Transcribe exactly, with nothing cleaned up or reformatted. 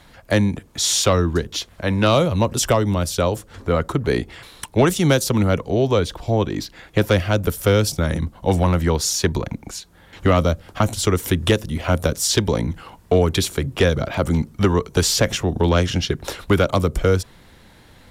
and so rich. And no, I'm not describing myself, though I could be. What if you met someone who had all those qualities, yet they had the first name of one of your siblings? You either have to sort of forget that you have that sibling or just forget about having the the sexual relationship with that other person.